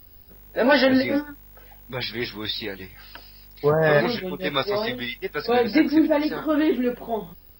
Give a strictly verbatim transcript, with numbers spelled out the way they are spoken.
Et moi je l'ai. Bah je vais jouer aussi, allez. Ouais. Moi j'ai compté ma sensibilité parce ouais, que... Dès que vous allez crever, je le prends.